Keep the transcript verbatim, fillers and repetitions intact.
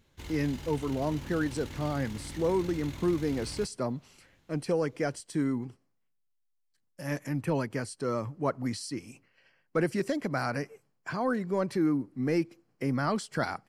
in over long periods of time, slowly improving a system until it gets to uh, until it gets to what we see. But if you think about it, how are you going to make a mousetrap